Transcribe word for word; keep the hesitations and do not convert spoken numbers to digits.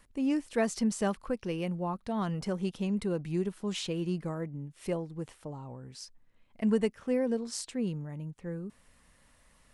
The youth dressed himself quickly and walked on until he came to a beautiful shady garden filled with flowers, and with a clear little stream running through.